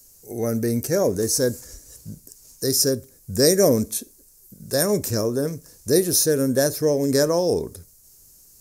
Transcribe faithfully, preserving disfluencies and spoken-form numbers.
one being killed. They said, they said they don't, they don't kill them. They just sit on death row and get old.